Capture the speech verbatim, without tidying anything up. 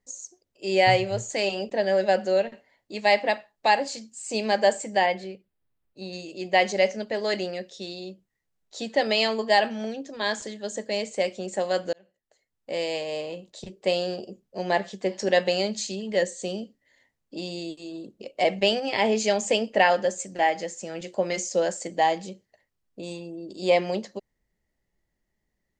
E aí Uhum. você entra no elevador e vai pra parte de cima da cidade e, e dá direto no Pelourinho, que, que também é um lugar muito massa de você conhecer aqui em Salvador. É, que tem uma arquitetura bem antiga, assim, e é bem a região central da cidade, assim, onde começou a cidade, e, e é muito